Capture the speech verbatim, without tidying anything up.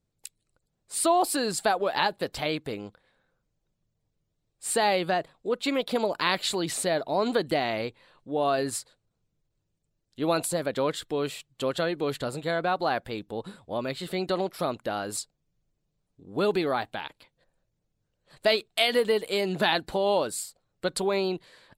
Sources that were at the taping say that what Jimmy Kimmel actually said on the day was, you want to say that George Bush, George W. Bush doesn't care about black people, well, it makes you think Donald Trump does. We'll be right back. They edited in that pause between